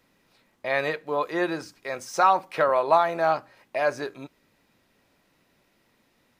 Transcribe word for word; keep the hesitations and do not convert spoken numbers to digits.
And it will, it is in South Carolina as it